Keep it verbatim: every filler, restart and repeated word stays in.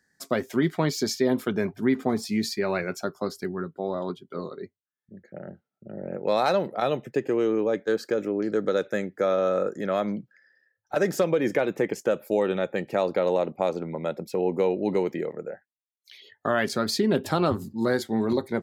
by three points to Stanford, then three points to U C L A. That's how close they were to bowl eligibility. Okay. All right. Well, I don't, I don't particularly like their schedule either, but I think, uh, you know, I'm, I think somebody's got to take a step forward, and I think Cal's got a lot of positive momentum. So we'll go, we'll go with the over there. All right. So I've seen a ton of lists when we're looking at